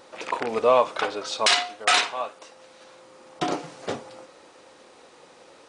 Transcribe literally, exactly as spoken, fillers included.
to cool it off because it's obviously very hot.